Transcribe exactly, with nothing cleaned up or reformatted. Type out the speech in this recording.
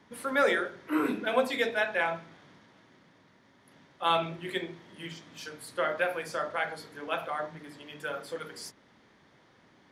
familiar, and once you get that down, um, you can you sh should start definitely start practice with your left arm because you need to sort of